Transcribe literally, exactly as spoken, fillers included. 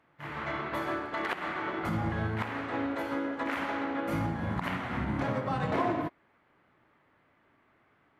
Everybody go.